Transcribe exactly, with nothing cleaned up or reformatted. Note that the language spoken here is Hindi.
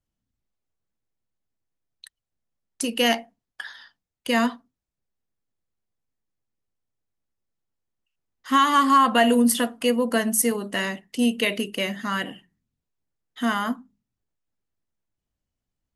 ठीक है। क्या? हाँ हाँ हाँ, बलून्स रख के वो गन से होता है। ठीक है ठीक है, हाँ। हाँ